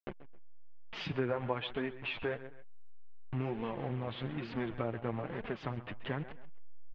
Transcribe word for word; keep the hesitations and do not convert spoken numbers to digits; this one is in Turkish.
Şile'den başlayıp işte Muğla, ondan sonra İzmir, Bergama, Efes Antik Kent,